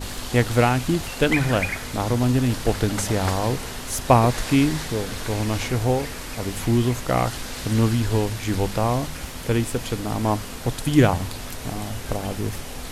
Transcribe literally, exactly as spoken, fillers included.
jak vrátit tenhle nahromaděný potenciál zpátky do toho našeho, tady v úzovkách, nového života, který se před náma otvírá právě v